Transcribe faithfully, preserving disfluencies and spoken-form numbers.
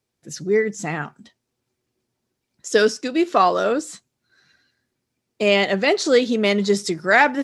this weird sound. So Scooby follows, and eventually he manages to grab the